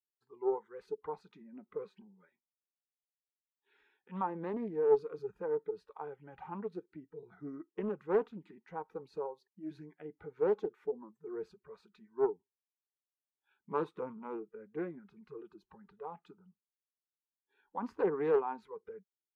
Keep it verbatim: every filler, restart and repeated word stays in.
the law of reciprocity in a personal way. In my many years as a therapist, I have met hundreds of people who inadvertently trap themselves using a perverted form of the reciprocity rule. Most don't know that they're doing it until it is pointed out to them. Once they realize what they're